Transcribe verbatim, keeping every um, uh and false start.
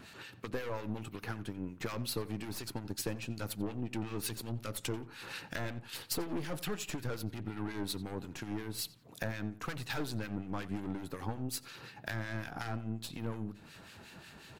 but they're all multiple counting jobs. So if you do a six-month extension, that's one. You do another six-month, that's two. Um, so we have thirty-two thousand people in arrears of more than two years. Um, twenty thousand of them, in my view, will lose their homes. Uh, and, you know,